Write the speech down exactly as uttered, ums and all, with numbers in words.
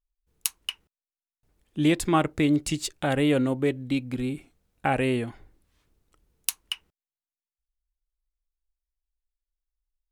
Liet mar piny tich ariyo nobed digri ariyo